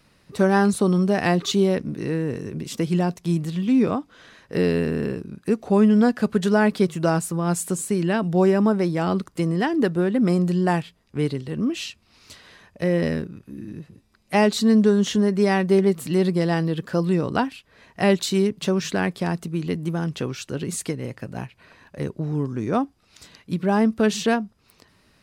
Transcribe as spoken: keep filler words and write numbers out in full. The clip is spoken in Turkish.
tören sonunda elçiye e, işte hilat giydiriliyor. E, koynuna kapıcılar ketüdası vasıtasıyla boyama ve yağlık denilen de böyle mendiller verilirmiş. E, elçinin dönüşüne diğer devletleri gelenleri kalıyorlar. Elçiyi çavuşlar katibiyle divan çavuşları iskeleye kadar e, uğurluyor. İbrahim Paşa